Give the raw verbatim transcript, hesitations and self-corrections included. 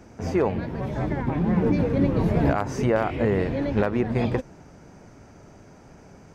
Hacia eh, la Virgen que